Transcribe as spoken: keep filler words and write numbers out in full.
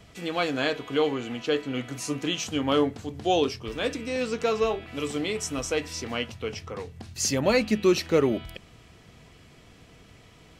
Внимание на эту клевую, замечательную, эгоцентричную мою футболочку. Знаете, где я ее заказал? Разумеется, на сайте всемайки точка ру. всемайки точка ру